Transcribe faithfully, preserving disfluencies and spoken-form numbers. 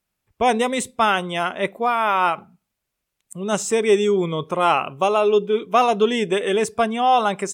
Poi andiamo in Spagna e qua una serie di uno tra Valladolid e l'Espanyol, anche se